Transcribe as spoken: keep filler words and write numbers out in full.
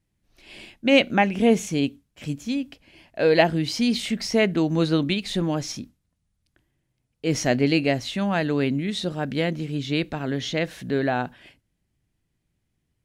Mais malgré ces critiques, euh, la Russie succède au Mozambique ce mois-ci. Et sa délégation à l'ONU sera bien dirigée par le chef de la